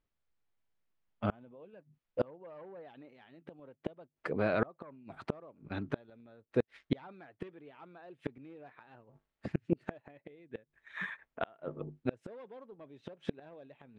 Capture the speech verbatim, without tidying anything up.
انا بقول لك، هو هو يعني يعني انت مرتبك رقم محترم، انت لما ت... يا عم اعتبر يا عم ألف جنيه رايح قهوه. ايه ده؟ آه، بس هو برضه ما بيشربش القهوه اللي احنا